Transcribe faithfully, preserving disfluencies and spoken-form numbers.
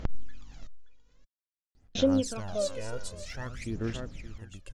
Scouts and sharpshooters